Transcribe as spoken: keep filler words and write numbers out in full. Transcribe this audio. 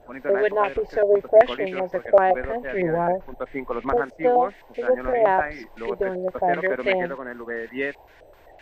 It would not be so refreshing as a quiet country wife, but still, it would perhaps be doing the kinder thing.